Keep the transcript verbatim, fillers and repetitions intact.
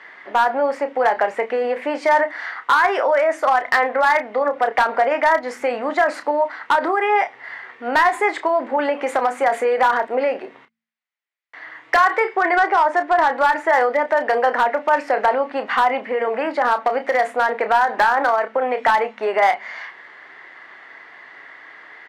बाद में उसे पूरा कर सके। ये फीचर आईओएस और एंड्रॉयड दोनों पर काम करेगा, जिससे यूजर्स को अधूरे मैसेज को भूलने की समस्या से राहत मिलेगी। कार्तिक पूर्णिमा के अवसर पर हरिद्वार से अयोध्या तक गंगा घाटों पर श्रद्धालुओं की भारी भीड़ होगी, जहां पवित्र स्नान के बाद दान और पुण्य कार्य किए गए।